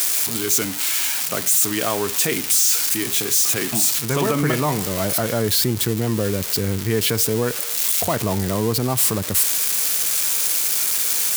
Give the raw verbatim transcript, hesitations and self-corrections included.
using like three-hour tapes, V H S tapes. They so were the pretty long, though. I, I, I seem to remember that uh, V H S, they were quite long. You know, it was enough for like a